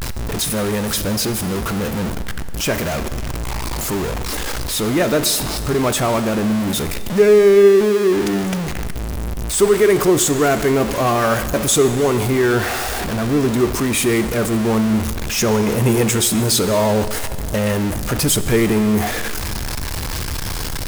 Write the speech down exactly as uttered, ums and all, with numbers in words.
It's very inexpensive, no commitment. Check it out, for real. So yeah, that's pretty much how I got into music. Yay! So we're getting close to wrapping up our episode one here, and I really do appreciate everyone showing any interest in this at all and participating